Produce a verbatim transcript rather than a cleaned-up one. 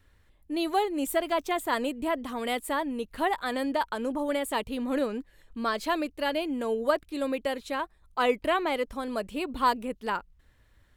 निव्वळ निसर्गाच्या सानिध्यात धावण्याचा निखळ आनंद अनुभवण्यासाठी म्हणून माझ्या मित्राने नव्वद किलोमीटरच्या अल्ट्रा मॅरेथॉनमध्ये भाग घेतला.